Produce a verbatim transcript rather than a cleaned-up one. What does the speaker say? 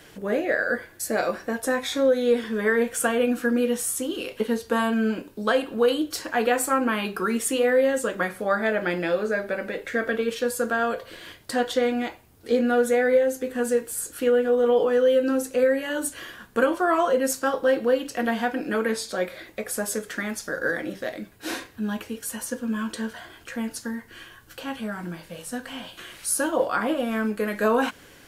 wear. So that's actually very exciting for me to see. It has been lightweight, I guess, on my greasy areas, like my forehead and my nose. I've been a bit trepidatious about touching in those areas because it's feeling a little oily in those areas. But overall, it has felt lightweight and I haven't noticed like excessive transfer or anything. And like the excessive amount of transfer of cat hair onto my face. Okay, so I am gonna go ahead